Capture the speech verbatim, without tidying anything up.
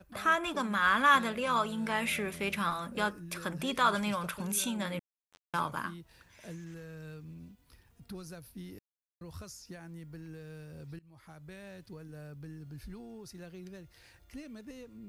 它那个麻辣的料应该是非常要很地道的那种重庆的那种料吧。رخص يعني بالمحاباة ولا بالفلوس إلى غير ذلك. كلام هذا